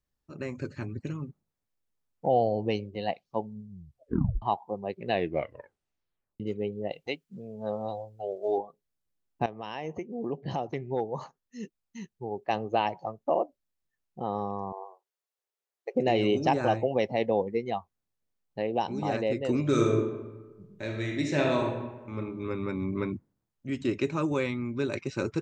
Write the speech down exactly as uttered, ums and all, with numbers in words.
Họ đang thực hành với cái đó không? Ồ, mình thì lại không học về mấy cái này, và thì mình lại thích ờ, ngủ thoải mái, thích ngủ lúc nào thì ngủ. Ngủ càng dài càng tốt. Ờ, cái này Thì thì ngủ chắc là dài, cũng phải thay đổi đấy nhở. Thấy ngủ bạn nói dài thì đến thì cũng được. Tại vì biết sao không, mình mình mình mình duy trì cái thói quen với lại cái sở thích